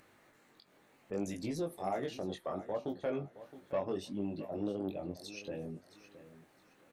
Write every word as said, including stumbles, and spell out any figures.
Wenn Sie diese Frage schon nicht beantworten können, brauche ich Ihnen die anderen gar nicht zu stellen.